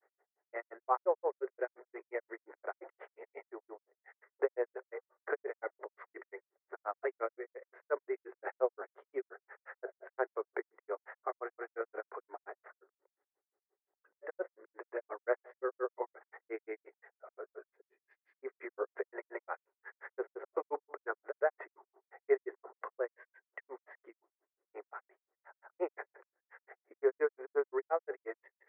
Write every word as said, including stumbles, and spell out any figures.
And ma no, no, veramente everything that I can do. Then could have no sleeping. Like somebody is the helper here. That's kind of a big deal. I'm going to know that I put my that doesn't mean that I'm a wrestler or a if you're anything like that. That too, it is complex to skew a body. And the reality is